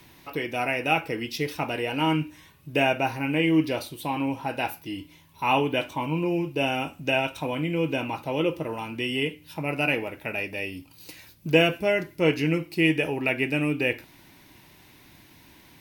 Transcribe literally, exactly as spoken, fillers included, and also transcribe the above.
اداره ده کوي چې خبريالان د بهرنیو جاسوسانو هدف دي او د قانونو د د قوانینو د ماتولو پر وړاندې خبرداري ورکړای دی. د پرت په جنوب کې د اورلګیدنو د